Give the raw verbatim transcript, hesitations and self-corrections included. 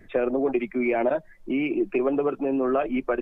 ചേർന്നുകൊണ്ടിരിക്കുകയാണ്. ഈ തിരുവനന്തപുരത്ത് നിന്നുള്ള ഈ